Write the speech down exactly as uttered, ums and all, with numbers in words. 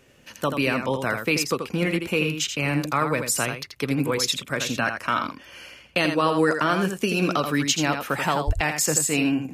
They'll be on both our Facebook community page and our website, giving voice to depression dot com. And while we're on the theme of reaching out for help, accessing